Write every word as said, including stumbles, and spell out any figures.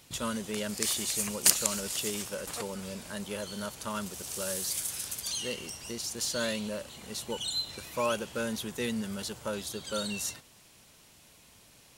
Trying to be ambitious in what you're trying to achieve at a tournament, and you have enough time with the players. It's the saying that it's what the fire that burns within them as opposed to burns